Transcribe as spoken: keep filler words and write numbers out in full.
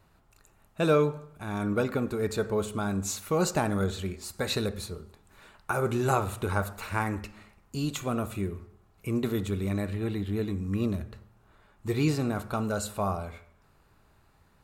Hello and welcome to H R Postman's first anniversary special episode. I would love to have thanked each one of you individually, and I really, really mean it. The reason I've come thus far